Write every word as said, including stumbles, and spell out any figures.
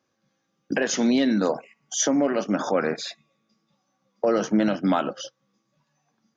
Resumiendo, somos los mejores, o los menos malos.